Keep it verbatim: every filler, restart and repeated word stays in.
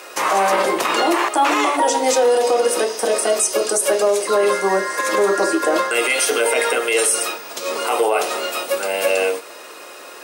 No, tam mam wrażenie, że rekordy frekwencji podczas tego Q A były, były pobite. Największym efektem jest hamowanie.